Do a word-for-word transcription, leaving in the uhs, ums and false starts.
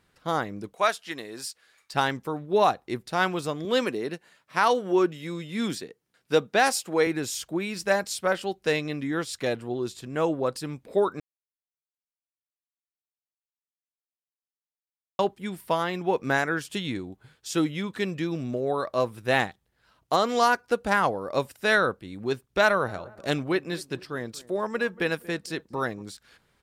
time. The question is, time for what? If time was unlimited, how would you use it? The best way to squeeze that special thing into your schedule is to know what's important. Help you find what matters to you so you can do more of that. Unlock the power of therapy with BetterHelp and witness the transformative benefits it brings